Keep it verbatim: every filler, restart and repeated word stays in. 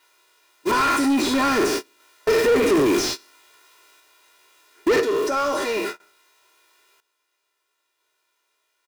Maakt er niets meer uit. Het deed er niets. Je hebt totaal geen